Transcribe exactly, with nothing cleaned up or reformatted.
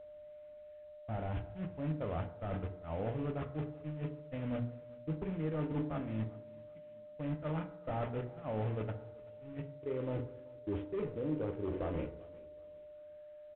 Para as cinquenta laçadas na orla da cortina externa do primeiro agrupamento e cinquenta laçadas na orla da cortina extrema do segundo agrupamento.